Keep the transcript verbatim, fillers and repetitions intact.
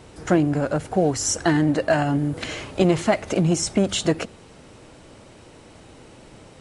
Spring, of course, and um, in effect, in his speech, the